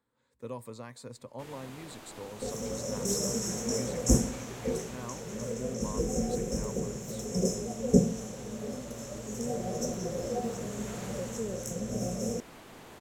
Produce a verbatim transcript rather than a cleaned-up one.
that offers access to online music stores such as Napster, Music Now, and Walmart Music Downloads.